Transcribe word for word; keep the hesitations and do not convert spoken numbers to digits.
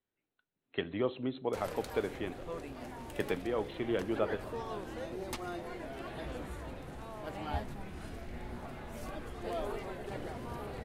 Que el Dios mismo de Jacob te defienda, que te envíe auxilio y ayuda de ti.